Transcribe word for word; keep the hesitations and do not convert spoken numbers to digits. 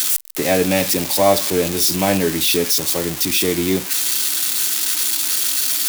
the adamantium closet, and this is my nerdy shit, so fucking touche to you.